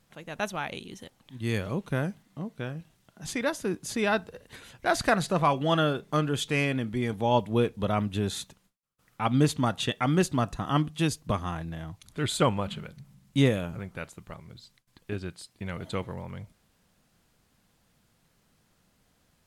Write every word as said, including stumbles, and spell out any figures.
like that. That's why I use it. Yeah. Okay. Okay. See, that's the see. I that's the kind of stuff I want to understand and be involved with, but I'm just I missed my ch- I missed my time. I'm just behind now. There's so much of it. Yeah. I think that's the problem. Is is it's you know it's overwhelming.